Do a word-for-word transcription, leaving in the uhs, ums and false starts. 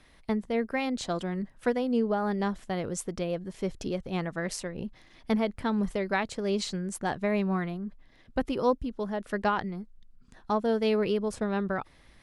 and their grandchildren, for they knew well enough that it was the day of the fiftieth anniversary, and had come with their gratulations that very morning. But the old people had forgotten it, although they were able to remember